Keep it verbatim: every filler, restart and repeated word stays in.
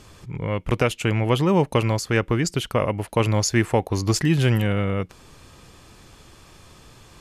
про те, що йому важливо, в кожного своя повісточка або в кожного свій фокус досліджень.